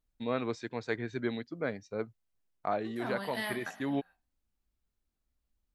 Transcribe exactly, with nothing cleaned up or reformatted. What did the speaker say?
mano, você consegue receber muito bem, sabe? Aí eu já Então, como, é, cresci o